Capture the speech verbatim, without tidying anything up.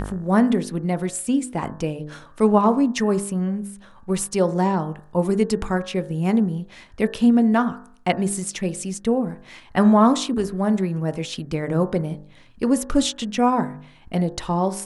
for wonders would never cease that day. For while rejoicings were still loud over the departure of the enemy, there came a knock at Missus Tracy's door, and while she was wondering whether she dared open it, it was pushed ajar, and a tall,